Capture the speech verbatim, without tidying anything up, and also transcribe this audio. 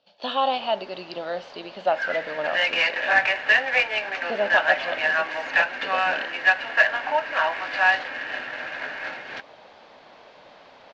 thought I had to go to university because that's what everyone else was doing. Because I thought that's what was expected of me.